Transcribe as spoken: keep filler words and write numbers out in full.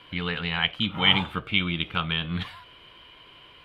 you lately, and I keep waiting for Pee-wee to come in.